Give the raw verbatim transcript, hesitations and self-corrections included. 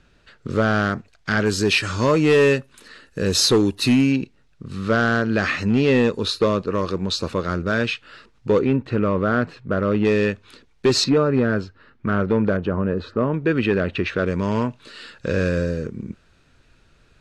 و ارزش‌های صوتی و لحنی استاد راغب مصطفی قلبش با این تلاوت برای بسیاری از مردم در جهان اسلام به ویژه در کشور ما